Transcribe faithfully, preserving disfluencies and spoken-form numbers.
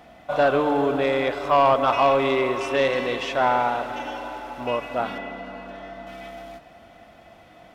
درون خانه های ذهن شهر مردم.